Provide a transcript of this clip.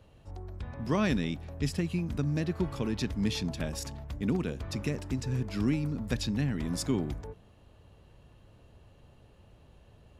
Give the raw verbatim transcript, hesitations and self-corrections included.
Bryony is taking the medical college admission test in order to get into her dream veterinarian school.